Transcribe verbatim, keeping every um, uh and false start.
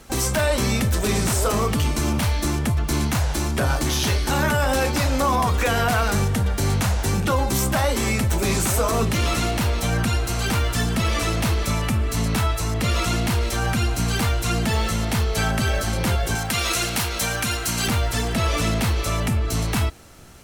Стоит высокий, так же одиноко. Дуб стоит высокий.